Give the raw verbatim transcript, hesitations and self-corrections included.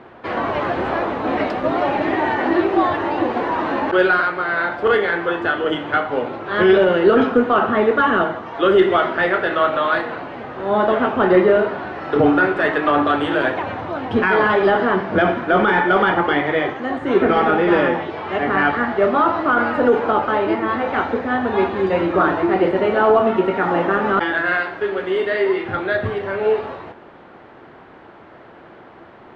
เวลามาช่วยงานบริจาคโลหิตครับผมเลยโลหิตคุณปลอดภัยหรือเปล่าโลหิตปลอดภัยครับแต่นอนน้อยอ๋อต้องพักผ่อนเยอะๆเดี๋ยวผมตั้งใจจะนอนตอนนี้เลยผิดอะไรแล้วค่ะแล้วแล้วมาแล้วมาทำไมคะเนี่ยนั่นสินอนตอนนี้เลยนะคะเดี๋ยวมอบความสนุกต่อไปนะคะให้กับทุกท่านบนเวทีเลยดีกว่านะคะเดี๋ยวจะได้เล่าว่ามีกิจกรรมอะไรบ้างเนาะนะฮะซึ่งวันนี้ได้ทำหน้าที่ทั้ง